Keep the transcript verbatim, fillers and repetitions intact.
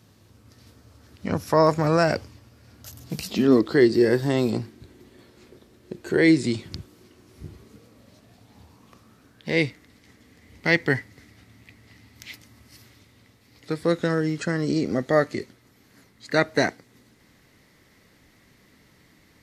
You're gonna fall off my lap. Look at your little crazy ass hanging. You're crazy. Hey, Piper. What the fuck are you trying to eat in my pocket? Stop that.